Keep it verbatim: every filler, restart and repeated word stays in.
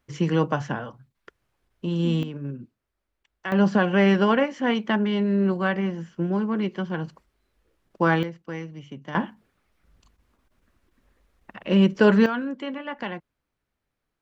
siglo pasado. Y mm, a los alrededores hay también lugares muy bonitos a los cuales puedes visitar. Eh, Torreón tiene la característica